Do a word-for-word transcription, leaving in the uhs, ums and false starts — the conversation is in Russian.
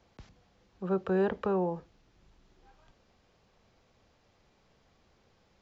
впр по